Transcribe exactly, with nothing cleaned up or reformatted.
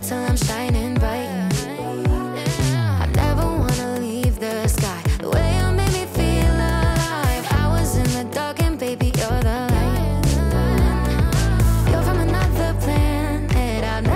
till I'm shining bright. I never wanna leave the sky. The way you made me feel alive. I was in the dark and baby, you're the light. You're from another planet. I've